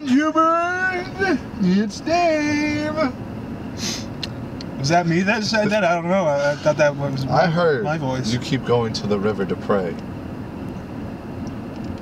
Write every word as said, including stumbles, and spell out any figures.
Hubert, it's Dave. Was that me that said that? I don't know. I, I thought that was my, I heard my voice. You keep going to the river to pray.